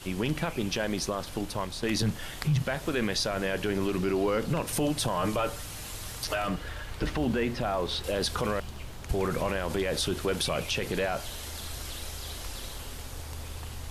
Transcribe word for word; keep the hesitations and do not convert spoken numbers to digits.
Wing Cup in Jamie's last full-time season. He's back with M S R now doing a little bit of work, not full-time, but um, the full details, as Connor reported on our V eight Sleuth website. Check it out.